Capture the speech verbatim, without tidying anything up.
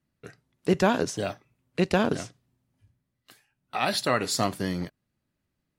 It does. Yeah. It does. Yeah. I started something